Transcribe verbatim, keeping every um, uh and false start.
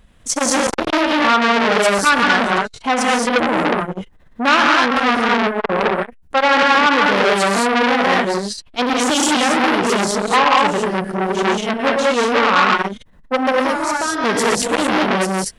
Suzuki Hamilton's conduct has resumed, not on war, but on Amadeus and others, and he sees no reason to alter the conclusion at which he arrived when the correspondence between them was